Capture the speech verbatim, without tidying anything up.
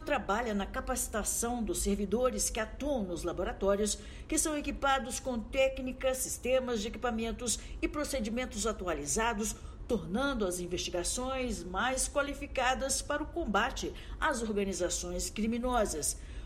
trabalha na capacitação dos servidores que atuam nos laboratórios, que são equipados com técnicas, sistemas de equipamentos e procedimentos atualizados, tornando as investigações mais qualificadas para o combate às organizações criminosas.